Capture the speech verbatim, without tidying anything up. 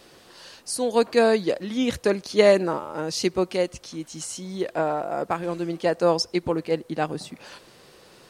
Son recueil Lire Tolkien euh, chez Pocket, qui est ici, euh, paru en deux mille quatorze et pour lequel il a reçu